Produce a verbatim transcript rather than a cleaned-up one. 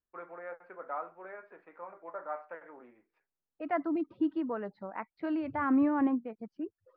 পড়ে পড়ে যাচ্ছে বা ডাল পড়ে যাচ্ছে, সে কারণে গোটা গাছটাকে উড়িয়ে দিচ্ছে। এটা তুমি ঠিকই বলেছো, অ্যাকচুয়ালি এটা আমিও অনেক দেখেছি।